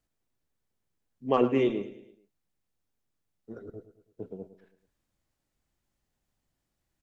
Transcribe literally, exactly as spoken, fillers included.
Maldini.